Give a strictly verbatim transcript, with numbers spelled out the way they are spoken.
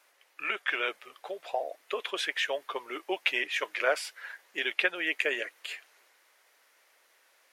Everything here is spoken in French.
Le club comprend d'autres sections comme le hockey sur glace et le canoë-kayak.